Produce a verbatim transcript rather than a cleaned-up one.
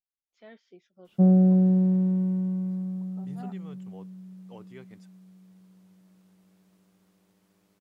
같이 할 수 있어서 좋은 것 같아요. 민서님은 좀 어, 어디가 괜찮?